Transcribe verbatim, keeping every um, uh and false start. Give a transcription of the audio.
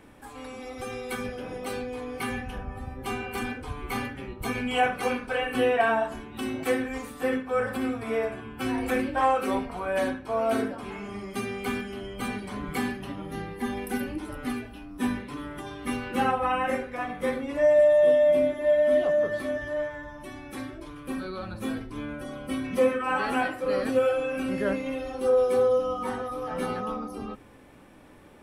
Un día comprenderás que lo hice por tu bien, que todo fue por ti. La barca que miré te van a cruzar.